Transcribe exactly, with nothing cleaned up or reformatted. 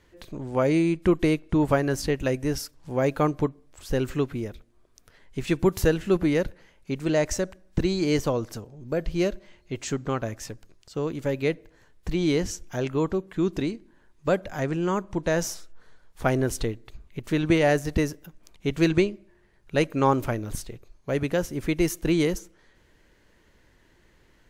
Why to take two final state like this? Why can't put self loop here? If you put self loop here, it will accept three A's also, but here it should not accept. So if I get three A's, I'll go to Q three, but I will not put as final state. It will be as it is, it will be like non-final state. Why? Because if it is three A's,